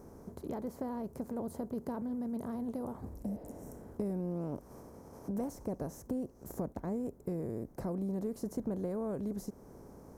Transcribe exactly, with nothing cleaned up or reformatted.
jeg desværre ikke kan få lov til at blive gammel med min egen lever. Øhm, hvad skal der ske for dig, øh, Caroline? Det er jo ikke så tit, man laver lige præcis